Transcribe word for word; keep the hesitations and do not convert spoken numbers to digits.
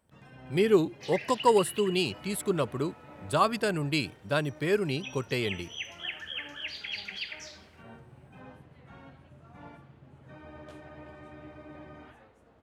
మీరు ఒక్కొక్క వస్తువుని తీసుకున్నప్పుడు జాబితా నుండి దాని పేరుని కొట్టేయండి.